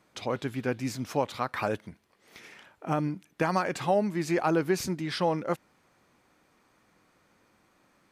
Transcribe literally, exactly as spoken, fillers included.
heute wieder diesen Vortrag halten. Ähm, Derma at Home, wie Sie alle wissen, die schon öfter